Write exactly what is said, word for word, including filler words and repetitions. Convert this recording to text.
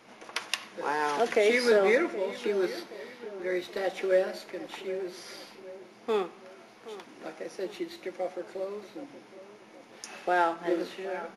Wow. Okay, she was so beautiful. She was very statuesque, and she was, hmm. like I said, she'd strip off her clothes. And wow. It was, yeah.